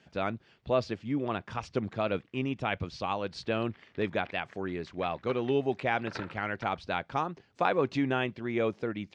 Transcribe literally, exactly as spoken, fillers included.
done. Plus, if you want a custom cut of any type of solid stone, they've got that for you as well. Go to Louisville Cabinets and Countertops dot com, five oh two, nine three oh, three three